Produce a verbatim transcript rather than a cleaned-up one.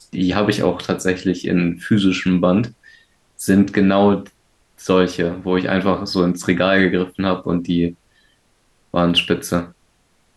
Die habe ich auch tatsächlich in physischem Band. Sind genau solche, wo ich einfach so ins Regal gegriffen habe und die waren spitze.